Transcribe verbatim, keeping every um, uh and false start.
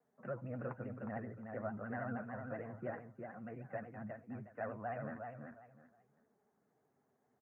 Otros miembros originales que abandonaron la conferencia American East Carolina